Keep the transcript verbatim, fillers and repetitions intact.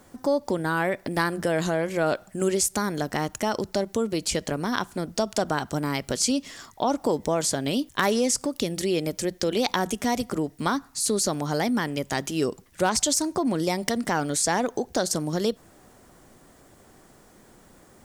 को कुनार, नानगरहर र नुरिस्तान लगायतका उत्तर पूर्वी क्षेत्रमा आफ्नो दबदबा बनाएपछि अर्को वर्ष नै आइएसको केन्द्रीय नेतृत्वले आधिकारिक रूपमा सो समूहलाई मान्यता दियो। राष्ट्रसङ्घको मूल्याङ्कनका अनुसार उक्त समूहले